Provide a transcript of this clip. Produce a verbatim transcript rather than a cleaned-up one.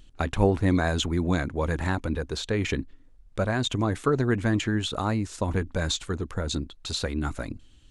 I told him as we went what had happened at the station, but as to my further adventures, I thought it best for the present to say nothing.